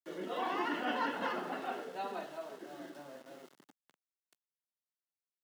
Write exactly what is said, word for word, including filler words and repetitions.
Давай, давай, давай, давай.